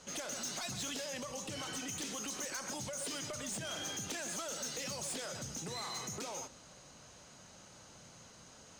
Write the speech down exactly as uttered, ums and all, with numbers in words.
Algérien et marocain, martiniquais, guadeloupéen, provinciaux et parisiens, quinze, vingt et anciens, noirs, blancs.